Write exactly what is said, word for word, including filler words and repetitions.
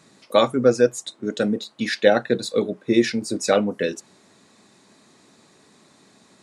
Sprachübersetzt wird damit die Stärke des europäischen Sozialmodells.